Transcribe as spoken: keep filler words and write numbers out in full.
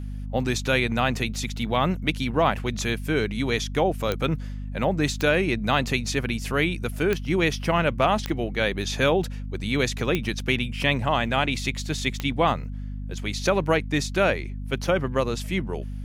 On this day in nineteen sixty-one, Mickey Wright wins her third U S Golf Open, and on this day in nineteen seventy-three, the first U S China basketball game is held, with the U S Collegiates beating Shanghai ninety-six to sixty-one. As we celebrate this day for Tobin Brothers Funeral.